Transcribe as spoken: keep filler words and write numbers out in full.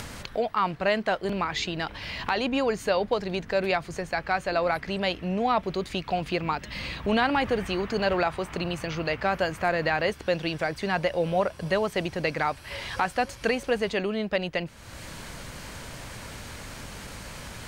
o amprentă în mașină. Alibiul său, potrivit căruia fusese acasă la ora crimei, nu a putut fi confirmat. Un an mai târziu, tânărul a fost trimis în judecată în stare de arest pentru infracțiunea de omor deosebit de grav. A stat treisprezece luni în penitenciar.